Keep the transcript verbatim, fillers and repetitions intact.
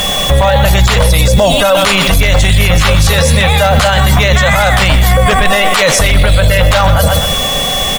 Fight like a gypsy, smoke that weed to get your D and Z, just sniff that line to get you happy. Ripping it, yes, say ripping it down.